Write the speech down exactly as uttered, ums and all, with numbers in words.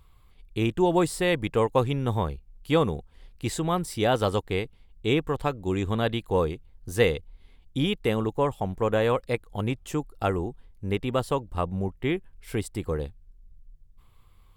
এইটো অৱশ্যে বিতৰ্কহীন নহয়, কিয়নো কিছুমান ছিয়া যাজকে এই প্ৰথাক গৰিহণা দি কয় যে ই তেওঁলোকৰ সম্প্ৰদায়ৰ এক অনিচ্ছুক আৰু নেতিবাচক ভাবমূৰ্তিৰ সৃষ্টি কৰে।